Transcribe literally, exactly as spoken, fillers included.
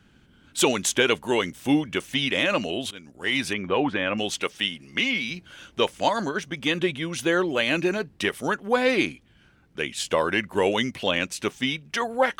So instead of growing food to feed animals and raising those animals to feed me, the farmers began to use their land in a different way. They started growing plants to feed directly